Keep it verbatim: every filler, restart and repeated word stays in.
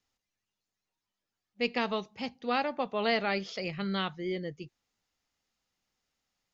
Fe gafodd pedwar o bobl eraill eu hanafu yn y digwyddiad.